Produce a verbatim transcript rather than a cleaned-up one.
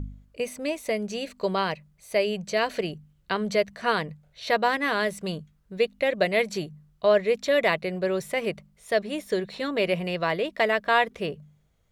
इसमें संजीव कुमार, सईद जाफ़री, अमजद खान, शबाना आज़मी, विक्टर बनर्जी और Richard Attenborough सहित सभी सुर्खियों में रहने वाले कलाकार थे।